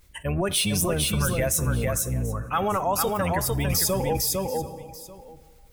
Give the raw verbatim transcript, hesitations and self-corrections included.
and what she's learned from her guests and her guests and more. I want to also thank her for being so so open.